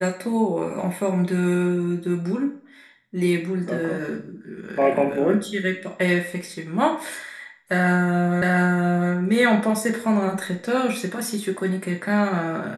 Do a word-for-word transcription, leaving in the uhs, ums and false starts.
gâteaux euh, en forme de, de boules, les boules de, D'accord. Pâte en euh, boule. retirées par- effectivement. Euh, euh, mais on pensait prendre un traiteur. Je sais pas si tu connais quelqu'un